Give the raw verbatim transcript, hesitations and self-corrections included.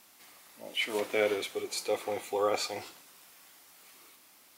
Not sure what that is, but it's definitely fluorescing.